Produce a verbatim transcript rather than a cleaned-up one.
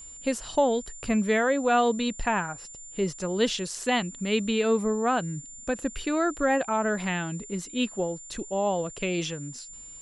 His holt can very well be passed, his delicious scent may be overrun, but the purebred Otterhound is equal to all occasions.